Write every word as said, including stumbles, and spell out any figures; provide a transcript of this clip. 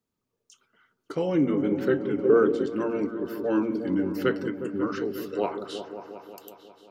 Culling of infected birds is normally performed in infected commercial flocks.